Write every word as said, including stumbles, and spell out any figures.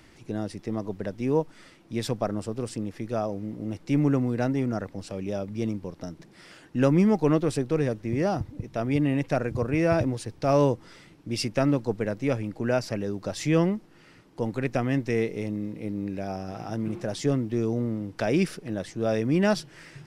que nada, el sistema cooperativo, y eso para nosotros significa un, un estímulo muy grande y una responsabilidad bien importante. Lo mismo con otros sectores de actividad. También en esta recorrida hemos estado visitando cooperativas vinculadas a la educación, concretamente en, en la administración de un C A I F en la ciudad de Minas,